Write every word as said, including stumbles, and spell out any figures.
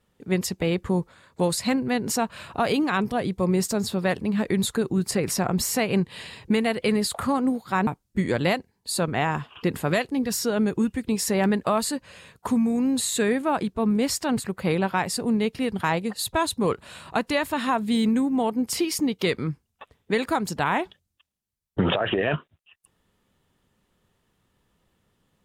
vendt tilbage på vores henvendelser, og ingen andre i borgmesterens forvaltning har ønsket at udtale sig om sagen. Men at N S K nu render By og Land, som er den forvaltning, der sidder med udbygningssager, men også kommunens server i borgmesterens lokaler rejser unægteligt en række spørgsmål. Og derfor har vi nu Morten Thiesen igennem. Velkommen til dig. Tak skal I have.